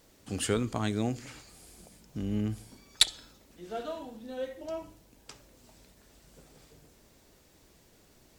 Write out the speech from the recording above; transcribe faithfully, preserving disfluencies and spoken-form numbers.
Fonctionne par exemple. Hmm. Les ados, vous venez avec moi?